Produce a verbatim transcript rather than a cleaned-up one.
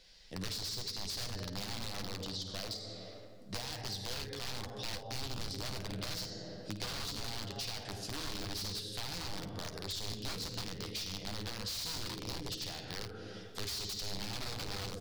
In verses six and seven, and now in our Lord Jesus Christ, that is very common with Paul in his letter. He does He goes down to chapter three, and he says, finally, brothers, so he gives a benediction, and we're going to see in this chapter, verse sixteen, now,